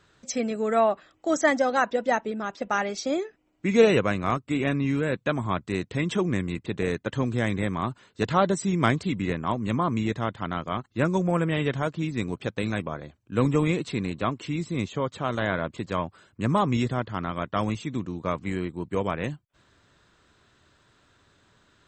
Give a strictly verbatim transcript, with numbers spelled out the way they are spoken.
အခြေအနေကိုတော့ကိုစံကျော်ကပြောပြပေးမှာဖြစ်ပါတယ်ရှင်။ပြီးခဲ့တဲ့ရက်ပိုင်းက ကေအန်ယူ ရဲ့တပ်မဟာတစ်ထိန်းချုပ်နယ်မြေဖြစ်တဲ့သထုံခရိုင်ထဲမှာရထားတစ်စီးမိုင်းထိပြီးတဲ့နောက်မြန်မာ့မီးရထားဌာနကရန်ကုန်မော်လမြိုင်ရထားခရီးစဉ်ကိုဖျက်သိမ်းလိုက်ပါတယ်။လုံခြုံရေးအခြေအနေကြောင့်ခရီးစဉ်လျှော့ချလိုက်ရတာဖြစ်ကြောင်းမြန်မာ့မီးရထားဌာနကတာဝန်ရှိသူတစ်ဦးကဗွီအိုအေကိုပြောပါတယ်။